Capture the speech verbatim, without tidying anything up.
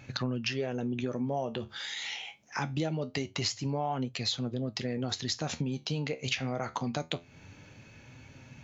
tecnologia nel miglior modo. Abbiamo dei testimoni che sono venuti nei nostri staff meeting e ci hanno raccontato